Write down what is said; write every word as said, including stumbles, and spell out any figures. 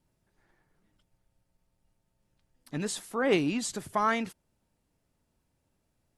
And this phrase, to find